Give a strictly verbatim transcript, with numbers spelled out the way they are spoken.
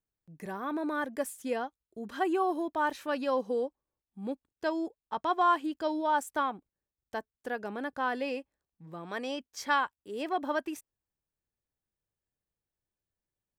ग्राममार्गस्य उभयोः पार्श्वयोः मुक्तौ अपवाहिकौ आस्ताम्, तत्र गमनकाले वमनेच्छा एव भवति।